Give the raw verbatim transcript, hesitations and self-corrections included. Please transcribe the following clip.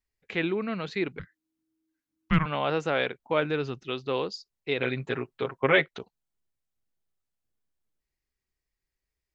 que el uno no sirve, pero no vas a saber cuál de los otros dos era el interruptor correcto.